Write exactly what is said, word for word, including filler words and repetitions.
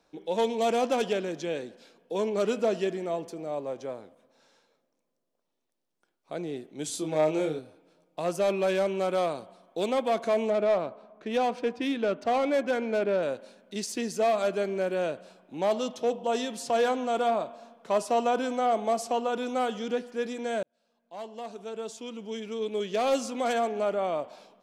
Onlara da gelecek. Onları da yerin altına alacak. Hani Müslümanı azarlayanlara, ona bakanlara, kıyafetiyle taan edenlere, istihza edenlere, malı toplayıp sayanlara, kasalarına, masalarına, yüreklerine Allah ve Resul buyruğunu yazmayanlara,